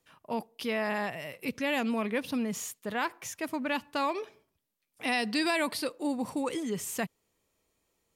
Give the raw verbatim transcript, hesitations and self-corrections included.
Och eh, ytterligare en målgrupp som ni strax ska få berätta om. Eh, du är också O H I